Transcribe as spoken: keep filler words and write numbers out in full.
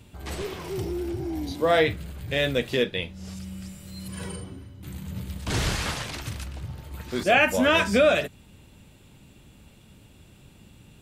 Sprite in the kidney. Please. That's not good.